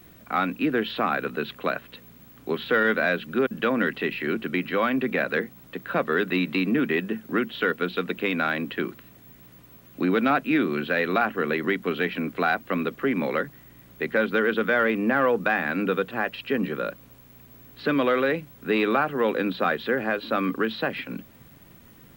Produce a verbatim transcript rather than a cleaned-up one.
on either side of this cleft will serve as good donor tissue to be joined together to cover the denuded root surface of the canine tooth. We would not use a laterally repositioned flap from the premolar because there is a very narrow band of attached gingiva. Similarly, the lateral incisor has some recession.